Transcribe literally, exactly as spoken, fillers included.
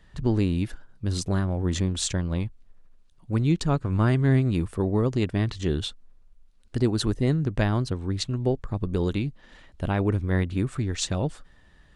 to believe, Missus Lamel resumed sternly, when you talk of my marrying you for worldly advantages, that it was within the bounds of reasonable probability that I would have married you for yourself?